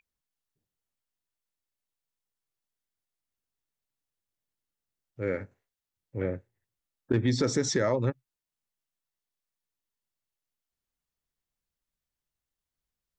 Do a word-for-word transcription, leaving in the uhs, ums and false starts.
É, é. Serviço essencial, né?